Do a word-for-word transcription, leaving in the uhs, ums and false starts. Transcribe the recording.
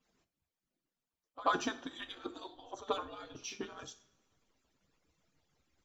а четыре это вторая часть